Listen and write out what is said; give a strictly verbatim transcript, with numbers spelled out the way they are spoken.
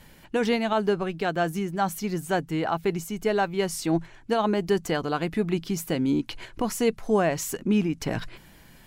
Le général de brigade Aziz Nassirzadeh a félicité l'aviation de l'armée de terre de la République islamique pour ses prouesses militaires.